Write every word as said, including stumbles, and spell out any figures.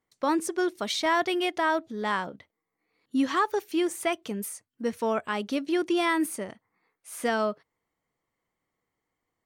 responsible for shouting it out loud. You have a few seconds before I give you the answer, so